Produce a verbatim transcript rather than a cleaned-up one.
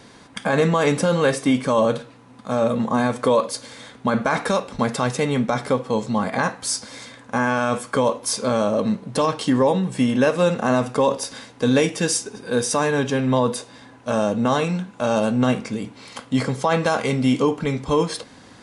And in my internal S D card, um, I have got my backup, my titanium backup of my apps. I've got um, Darky ROM v eleven, and I've got the latest uh, CyanogenMod uh, nine uh, nightly. You can find that in the opening post.